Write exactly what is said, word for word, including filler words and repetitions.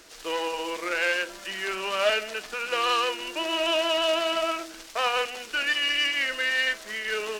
So rest you and slumber and dream if you